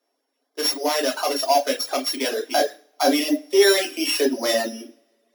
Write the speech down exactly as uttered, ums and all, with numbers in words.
this lineup, how this offense comes together here? I, I mean, in theory, he should win